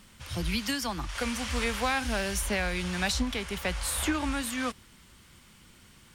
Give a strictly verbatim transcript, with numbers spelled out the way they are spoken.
Produit deux en un. Comme vous pouvez voir, c'est une machine qui a été faite sur mesure